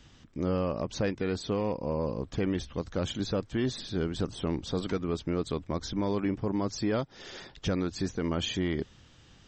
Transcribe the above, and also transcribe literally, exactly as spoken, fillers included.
აბ საინტერესო თემის თქვა გაშლისათვის, ვისაც რომ საზოგადოებას მივაწოდოთ მაქსიმალური ინფორმაცია ჯანმრთელობის სისტემაში